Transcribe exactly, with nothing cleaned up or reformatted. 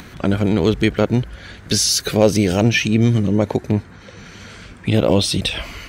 eine von den U S B-Platten, bis quasi ranschieben und dann mal gucken, wie das aussieht.